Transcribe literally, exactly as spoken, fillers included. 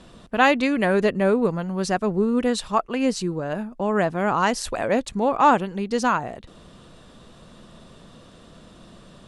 But I do know that no woman was ever wooed as hotly as you were, or ever, I swear it, more ardently desired.